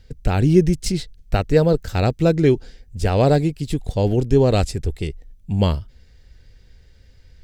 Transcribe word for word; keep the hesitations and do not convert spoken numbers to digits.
তাড়িয়ে দিচ্ছিস তাতে আমার খারাপ লাগলেও যাওয়ার আগে কিছু খবর দেওয়ার আছে তোকে। মা